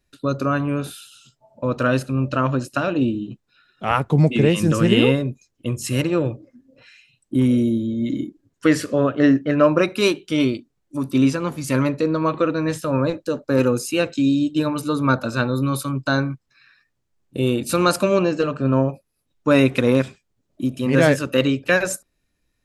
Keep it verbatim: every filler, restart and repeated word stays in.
cuatro años otra vez con un trabajo estable y Ah, ¿cómo crees? ¿En viviendo serio? bien, en serio. Y pues o el, el nombre que, que utilizan oficialmente no me acuerdo en este momento, pero sí aquí, digamos, los matasanos no son tan, eh, son más comunes de lo que uno puede creer. Y tiendas Mira, esotéricas